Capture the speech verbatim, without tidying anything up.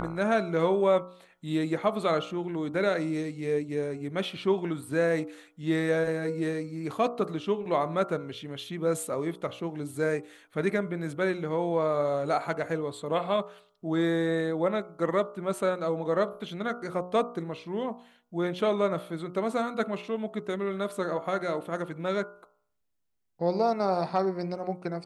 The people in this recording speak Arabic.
منها اللي هو ي- يحافظ على شغله، ويدرع ي- ي- ي- يمشي شغله ازاي، ي- ي- يخطط لشغله عامة، مش يمشيه بس، او يفتح شغل ازاي. فدي كان بالنسبة لي اللي هو لا، حاجة حلوة الصراحة. و... وانا جربت مثلا، او ما جربتش، ان انا خططت المشروع وان شاء الله انفذه. انت مثلا عندك مشروع ممكن تعمله لنفسك او حاجة، او في حاجة في دماغك؟ والله انا حابب ان انا ممكن